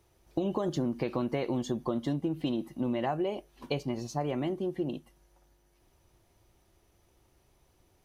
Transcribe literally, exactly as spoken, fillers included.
Un conjunt que conté un subconjunt infinit numerable és necessàriament infinit.